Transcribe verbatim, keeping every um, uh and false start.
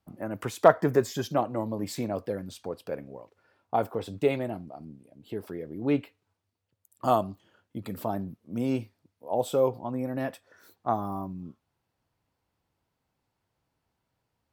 and a perspective that's just not normally seen out there in the sports betting world. I, of course, am Damon. I'm, I'm, I'm here for you every week. Um, you can find me also on the internet. Um,